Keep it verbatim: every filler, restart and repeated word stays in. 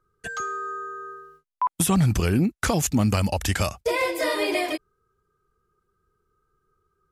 Sonnenbrillen kauft man beim Optiker.